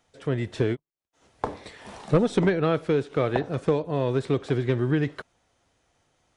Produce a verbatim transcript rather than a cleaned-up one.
twenty-two. I must admit, when I first got it, I thought, oh, this looks as if it's going to be really